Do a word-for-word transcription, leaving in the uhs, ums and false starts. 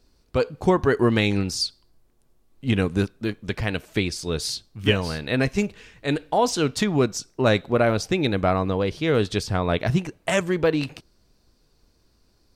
But corporate remains, you know, the, the, the kind of faceless villain. Yes. And I think, and also too, what's like, what I was thinking about on the way here is just how like, I think everybody